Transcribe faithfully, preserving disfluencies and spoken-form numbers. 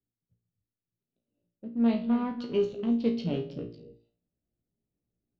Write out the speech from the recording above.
But my heart is agitated.